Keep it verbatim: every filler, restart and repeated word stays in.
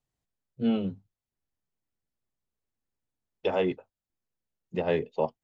امم. دي حقيقة. دي حقيقة صح.